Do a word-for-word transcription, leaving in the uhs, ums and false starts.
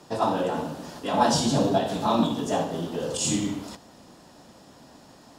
开放了两两万七千五百平方米的这样的一个区域。